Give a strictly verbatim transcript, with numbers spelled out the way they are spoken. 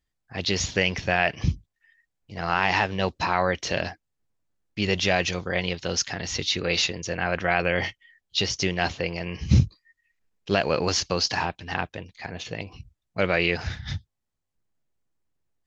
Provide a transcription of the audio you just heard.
I just think that, you know, I have no power to be the judge over any of those kind of situations, and I would rather just do nothing and let what was supposed to happen happen kind of thing. What about you?